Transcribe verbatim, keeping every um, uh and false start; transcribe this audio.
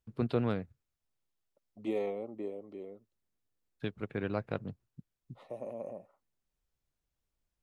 Punto nueve. Bien, bien, bien. Sí, prefiere la carne.